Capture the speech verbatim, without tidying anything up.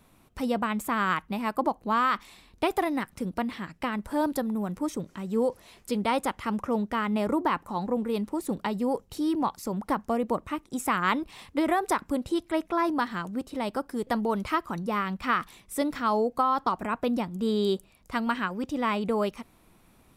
พยาบาลศาสตร์นะคะก็บอกว่าได้ตระหนักถึงปัญหาการเพิ่มจำนวนผู้สูงอายุจึงได้จัดทำโครงการในรูปแบบของโรงเรียนผู้สูงอายุที่เหมาะสมกับบริบทภาคอีสานโดยเริ่มจากพื้นที่ใกล้ๆมหาวิทยาลัยก็คือตำบลท่าขอนยางค่ะซึ่งเขาก็ตอบรับเป็นอย่างดีทางมหาวิทยาลัยโดย